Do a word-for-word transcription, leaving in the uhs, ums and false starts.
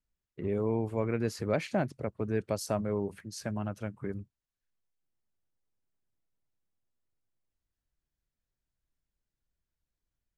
Eu vou agradecer bastante para poder passar meu fim de semana tranquilo.